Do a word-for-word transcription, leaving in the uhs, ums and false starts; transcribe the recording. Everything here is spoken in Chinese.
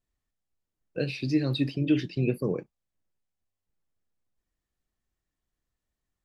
但实际上去听就是听一个氛围。